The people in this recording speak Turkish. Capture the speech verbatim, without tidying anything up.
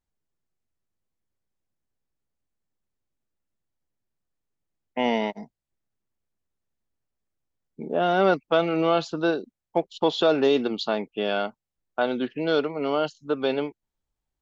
Hmm. Ya evet, ben üniversitede çok sosyal değildim sanki ya. Hani düşünüyorum, üniversitede benim